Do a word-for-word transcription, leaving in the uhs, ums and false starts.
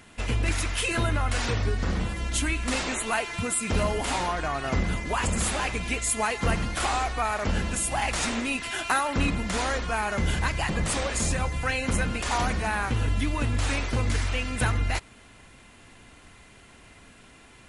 They should killin' on a nigga. Treat niggas like pussy, go hard on them. Watch the swagger get swiped like a car bottom. The swag's unique, I don't even worry about them. I got the tortoise shell frames and the Argyle. You wouldn't think from the things I'm that